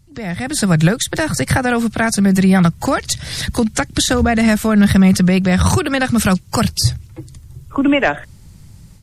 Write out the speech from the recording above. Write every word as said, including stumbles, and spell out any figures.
Berg hebben ze wat leuks bedacht. Ik ga daarover praten met Rianne Kort, contactpersoon bij de hervormde gemeente Beekbergen. Goedemiddag, mevrouw Kort. Goedemiddag.